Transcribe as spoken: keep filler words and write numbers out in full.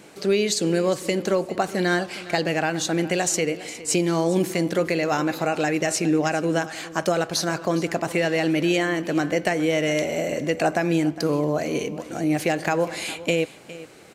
Construir su nuevo centro ocupacional que albergará no solamente la sede, sino un centro que le va a mejorar la vida, sin lugar a duda, a todas las personas con discapacidad de Almería, en temas de talleres, de tratamiento, eh, bueno, y al fin y al cabo. Eh,